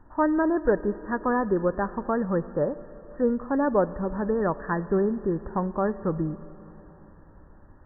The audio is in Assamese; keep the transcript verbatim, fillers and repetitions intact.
সন্মানে প্ৰতিষ্ঠা কৰা দেৱতাসকল হৈছে শৃংখলাবদ্ধভাৱে ৰখা জৈন তীৰ্থংকৰ ছবি।